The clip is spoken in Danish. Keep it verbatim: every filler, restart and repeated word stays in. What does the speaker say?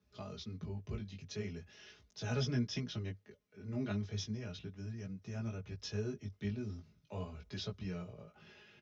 grad sådan på, på det digitale. Så er der sådan en ting, som jeg nogle gange fascinerer os lidt ved, jamen, det er, når der bliver taget et billede, og det så bliver